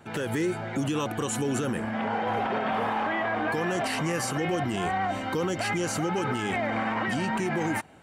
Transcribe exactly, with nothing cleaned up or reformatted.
Chcete vy udělat pro svou zemi? Konečně svobodní, konečně svobodní. Díky Bohu.